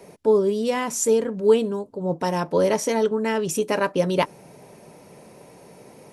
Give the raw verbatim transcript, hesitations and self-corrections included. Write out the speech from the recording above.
podría ser bueno como para poder hacer alguna visita rápida? Mira,